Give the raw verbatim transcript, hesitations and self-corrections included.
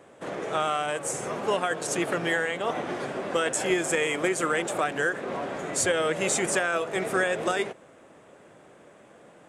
Uh, it's a little hard to see from near angle, but he is a laser rangefinder, so he shoots out infrared light